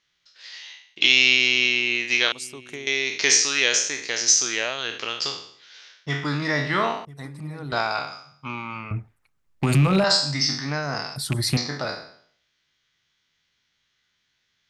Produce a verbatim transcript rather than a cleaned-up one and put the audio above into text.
Y digamos tú, ¿qué, qué estudiaste? ¿Qué has estudiado de pronto? Eh, pues mira, yo he tenido la, mm, pues no la disciplina suficiente para